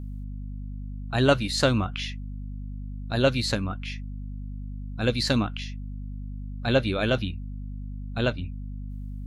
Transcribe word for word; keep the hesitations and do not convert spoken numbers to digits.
I love you so much. I love you so much. I love you so much. I love you, I love you. I love you.